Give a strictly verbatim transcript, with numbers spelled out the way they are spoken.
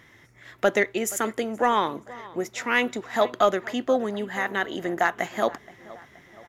But there is something wrong with trying to help other people when you have not even got the help